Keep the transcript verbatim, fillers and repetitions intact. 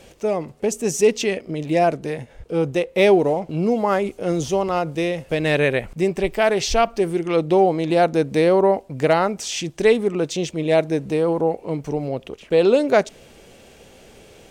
peste zece miliarde de euro numai în zona de P N R R, dintre care șapte virgulă doi miliarde de euro grant și trei virgulă cinci miliarde de euro împrumuturi. Pe lângă